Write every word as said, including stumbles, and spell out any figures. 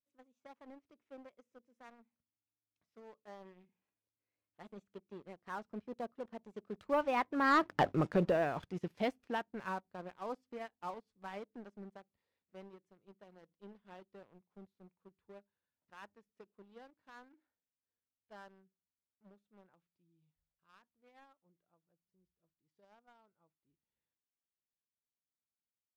was ich sehr vernünftig finde, ist sozusagen so, ähm, ich weiß nicht, es gibt die, der Chaos Computer Club hat diese Kulturwertmark. Also man könnte auch diese Festplattenabgabe auswe- ausweiten, dass man sagt, wenn jetzt im Internet Inhalte und Kunst und Kultur gratis zirkulieren kann, dann muss man auf die Hardware und auf, also nicht auf die Server und auf die